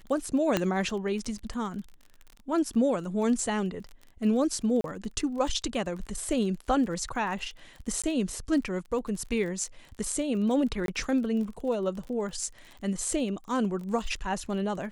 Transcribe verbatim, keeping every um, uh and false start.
Once more the marshal raised his baton. Once more the horn sounded, and once more the two rushed together with the same thunderous crash, the same splinter of broken spears, the same momentary trembling recoil of the horse, and the same onward rush past one another.